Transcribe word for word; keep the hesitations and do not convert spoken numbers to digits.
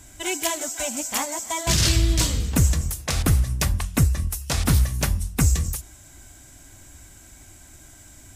गल पे है काला काला दिल,